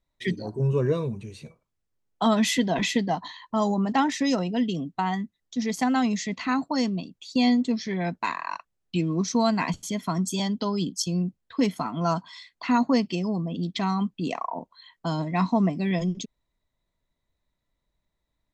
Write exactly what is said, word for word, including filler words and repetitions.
具体的工作任务就行。嗯，是的，是的，呃，我们当时有一个领班，就是相当于是他会每天就是把，比如说哪些房间都已经退房了，他会给我们一张表，呃，然后每个人就